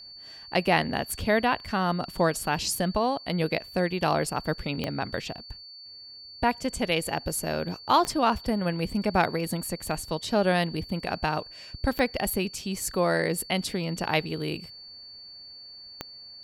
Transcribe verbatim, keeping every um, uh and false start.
Again, that's care.com forward slash simple, and you'll get thirty dollars off a premium membership. Back to today's episode. All too often when we think about raising successful children, we think about perfect S A T scores, entry into Ivy League